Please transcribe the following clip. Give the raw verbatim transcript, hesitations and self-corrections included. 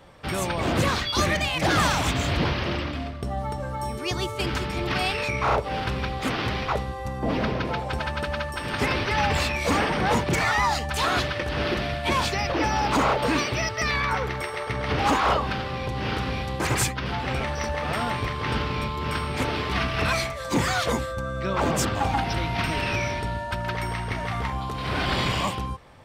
Go on. Yeah, over there! Go! You really think you can win? Go on.